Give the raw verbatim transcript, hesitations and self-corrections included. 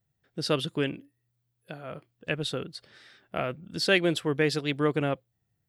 the subsequent uh, episodes. Uh, the segments were basically broken up